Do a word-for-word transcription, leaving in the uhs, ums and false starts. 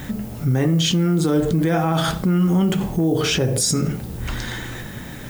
Menschen sollten wir achten und hochschätzen.